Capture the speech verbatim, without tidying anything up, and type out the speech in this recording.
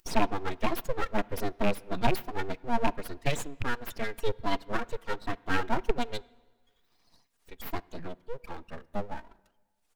So when my guests do not represent those in the host amendment, no representation, promise, guarantee, pledge, warranty, contract, bond, or commitment, except to help you conquer the world.